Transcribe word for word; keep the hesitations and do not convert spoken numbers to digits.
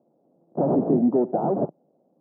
Das ist ein gut auf.